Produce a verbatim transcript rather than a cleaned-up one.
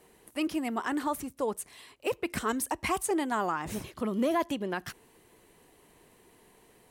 thinking them or unhealthy thoughts, it becomes a pattern in our life. このネガティブな